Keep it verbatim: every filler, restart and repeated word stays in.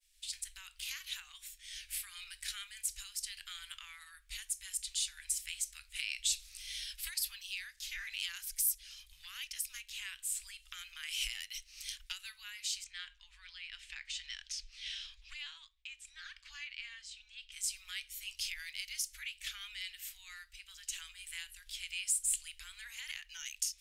About cat health from comments posted on our Pets Best Insurance Facebook page. First one here, Karen asks, why does my cat sleep on my head? Otherwise, she's not overly affectionate. Well, it's not quite as unique as you might think, Karen. It is pretty common for people to tell me that their kitties sleep on their head at night.